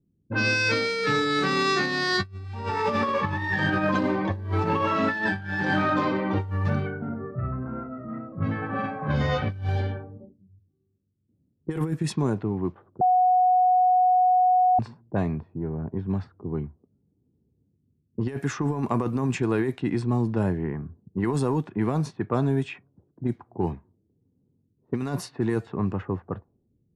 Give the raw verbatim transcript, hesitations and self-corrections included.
Первое письмо этого выпуска. Константьева из Москвы. Я пишу вам об одном человеке из Молдавии. Его зовут Иван Степанович Скрипко. семнадцать лет он пошел в партию.